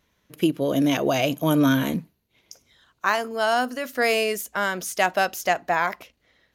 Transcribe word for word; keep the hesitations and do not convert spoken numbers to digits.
people in that way online. I love the phrase, um, step up, step back.